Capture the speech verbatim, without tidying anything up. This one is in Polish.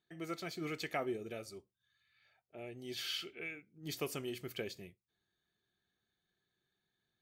jakby zaczyna się dużo ciekawiej od razu niż, niż to, co mieliśmy wcześniej.